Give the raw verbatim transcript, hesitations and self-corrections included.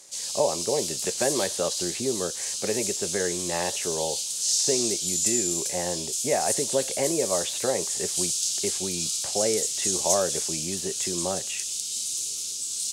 oh, I'm going to defend myself through humor, but I think it's a very natural thing that you do. And yeah, I think like any of our strengths, if we if we play it too hard, if we use it too much,